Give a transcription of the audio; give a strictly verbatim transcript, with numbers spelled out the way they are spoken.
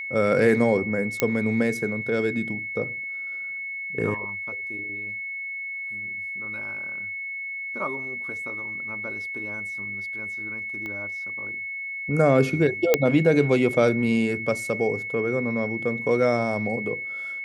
eh, è enorme, insomma, in un mese non te la vedi tutta. E- No, infatti mm, non è... Però comunque è stata un- una bella esperienza, un'esperienza sicuramente diversa poi. No, ci credo, io E... ho una vita che voglio farmi il passaporto, però non ho avuto ancora modo.